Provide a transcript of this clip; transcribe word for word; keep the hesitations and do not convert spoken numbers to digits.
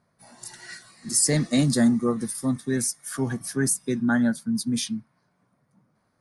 The same engine drove the front wheels through a three-speed manual transmission.